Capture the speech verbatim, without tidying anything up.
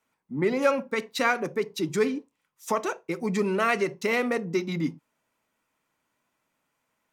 million peccaɗo pecce joyi fota e ujunnaje temedde ɗiɗi.